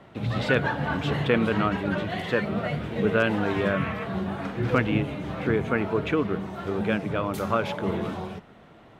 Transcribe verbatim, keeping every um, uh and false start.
sixty-seven, in September nineteen sixty-seven, with only um, twenty-three or twenty-four children who were going to go on to high school.